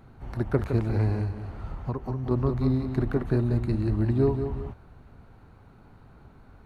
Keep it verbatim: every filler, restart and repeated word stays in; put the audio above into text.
cricket खेल रहे हैं और उन दोनों की क्रिकेट खेलने की ये वीडियो